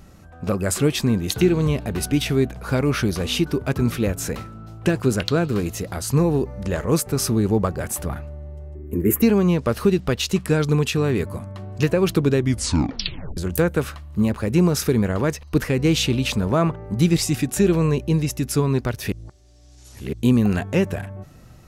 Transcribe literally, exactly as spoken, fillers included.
Долгосрочное инвестирование обеспечивает хорошую защиту от инфляции. Так вы закладываете основу для роста своего богатства. Инвестирование подходит почти каждому человеку. Для того, чтобы добиться результатов, необходимо сформировать подходящий лично вам диверсифицированный инвестиционный портфель. Именно это